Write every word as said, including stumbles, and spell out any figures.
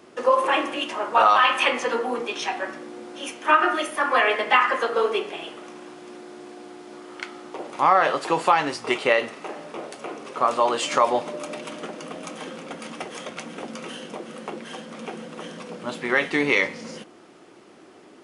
So go find Vitor while uh. I tend to the wounded, Shepard. He's probably somewhere in the back of the loading bay. Alright, let's go find this dickhead. Caused all this trouble. Must be right through here.